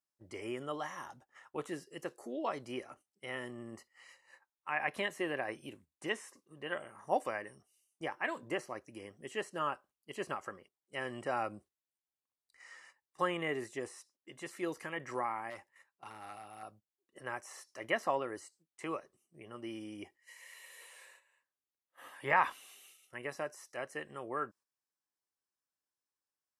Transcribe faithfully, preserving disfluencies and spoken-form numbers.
day in the lab, which is, it's a cool idea. And I, I can't say that I you know, dis, did I, hopefully I didn't. Yeah, I don't dislike the game. It's just not, it's just not for me. And um, playing it is just, it just feels kind of dry. Uh, and that's, I guess, all there is to it. You know, the, yeah, I guess that's, that's it in a word.